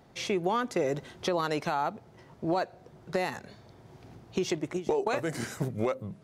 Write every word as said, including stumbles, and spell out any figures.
She wanted Jelani Cobb. What then? He should be. He should well, quit? I think what.